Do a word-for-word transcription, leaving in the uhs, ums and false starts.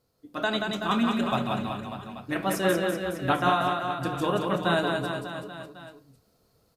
पता नहीं कुछ काम ही नहीं कर पाता। मेरे पास डाटा जब जरूरत पड़ता है